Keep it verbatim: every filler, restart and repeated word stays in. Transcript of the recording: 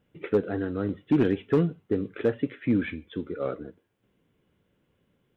Musik wird einer neuen Stilrichtung, dem Classic Fusion, zugeordnet.